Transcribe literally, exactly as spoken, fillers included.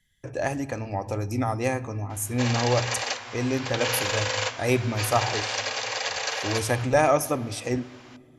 أهلي كانوا معترضين عليها، كانوا حاسين إن هو إيه اللي أنت لابسه ده؟ عيب ما يصحش، وشكلها أصلا مش حلو.